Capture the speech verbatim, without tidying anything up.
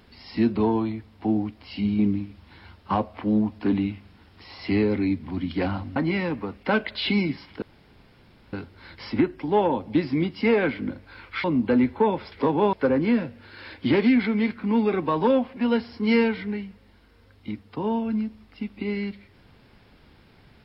седой паутины опутали серый бурьян. А небо так чисто, светло, безмятежно, что он далеко в сто стороне. Я вижу, мелькнул рыболов белоснежный и тонет теперь